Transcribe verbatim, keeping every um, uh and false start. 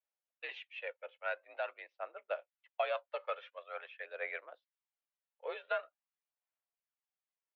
hiçbir şey karışmaz. Yani dindar bir insandır da hayatta karışmaz, öyle şeylere girmez. O yüzden